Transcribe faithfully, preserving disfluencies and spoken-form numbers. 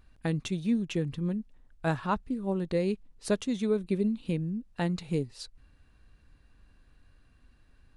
And to you, gentlemen, a happy holiday, such as you have given him and his.